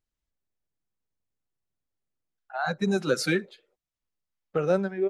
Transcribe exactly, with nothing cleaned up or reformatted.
Ah, ¿tienes la Switch? Perdón, amigo.